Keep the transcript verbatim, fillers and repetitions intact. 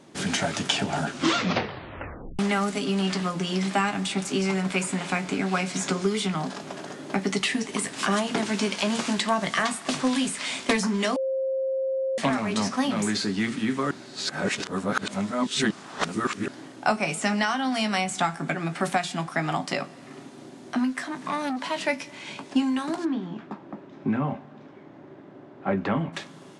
And tried to kill her. I know that you need to believe that. I'm sure it's easier than facing the fact that your wife is delusional. Right, but the truth is, I never did anything to Robin. Ask the police. There's no oh, outrageous no, no, claims. No, Lisa, you've you've already. Okay, so not only am I a stalker, but I'm a professional criminal too. I mean, come on, Patrick. You know me. No, I don't.